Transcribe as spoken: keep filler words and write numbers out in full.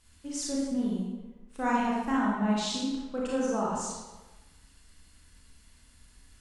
Peace with me, for I have found my sheep which was lost.